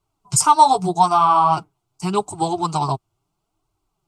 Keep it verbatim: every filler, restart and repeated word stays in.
사 먹어보거나 대놓고 먹어본 적은 없.